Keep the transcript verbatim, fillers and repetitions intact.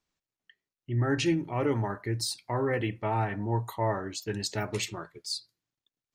Emerging auto markets already buy more cars than established markets.